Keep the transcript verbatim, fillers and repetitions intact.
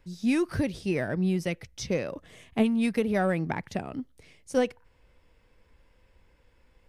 you could hear music too, and you could hear a ringback tone. So like